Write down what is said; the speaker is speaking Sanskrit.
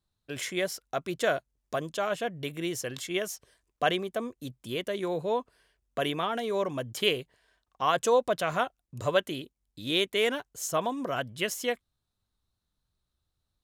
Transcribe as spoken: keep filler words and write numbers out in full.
सेल्शियस् अपि च पञ्चाशत् डिग्रि सेल्शियस् परिमितम् इत्येतयोः परिमाणयोर्मध्ये आचोपचः भवति, एतेन समं राज्यस्य